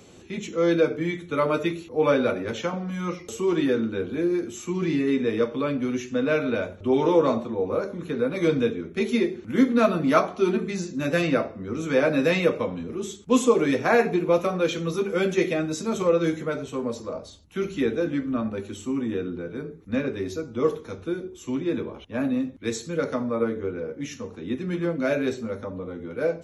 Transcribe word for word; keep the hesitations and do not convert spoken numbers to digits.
Hiç öyle büyük dramatik olaylar yaşanmıyor. Suriyelileri Suriye ile yapılan görüşmelerle doğru orantılı olarak ülkelerine gönderiyor. Peki Lübnan'ın yaptığını biz neden yapmıyoruz veya neden yapamıyoruz? Bu soruyu her bir vatandaşımızın önce kendisine sonra da hükümete sorması lazım. Türkiye'de Lübnan'daki Suriyelilerin neredeyse dört katı Suriyeli var. Yani resmi rakamlara göre üç nokta yedi milyon, gayri resmi rakamlara göre